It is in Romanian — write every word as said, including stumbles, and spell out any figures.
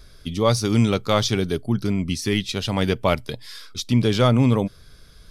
religioasă în lăcașele de cult, în biserici și așa mai departe. Știm deja, nu în România,